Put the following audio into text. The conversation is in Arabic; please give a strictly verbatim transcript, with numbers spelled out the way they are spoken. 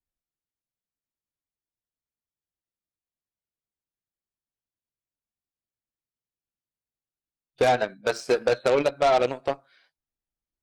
فعلا. بس بس اقول لك بقى على نقطه.